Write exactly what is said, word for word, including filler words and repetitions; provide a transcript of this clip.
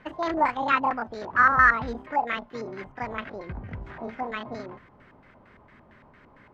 Can't look, I got double feed. Oh, he split my feed. He split my feed. He split my feed.